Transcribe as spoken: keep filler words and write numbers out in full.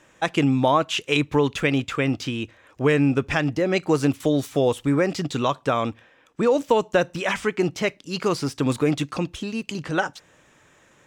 Back in March, April twenty twenty, when the pandemic was in full force, we went into lockdown. We all thought that the African tech ecosystem was going to completely collapse.